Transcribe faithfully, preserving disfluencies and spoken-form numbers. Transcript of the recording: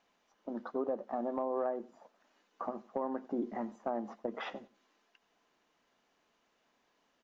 included animal rights, conformity, and science fiction.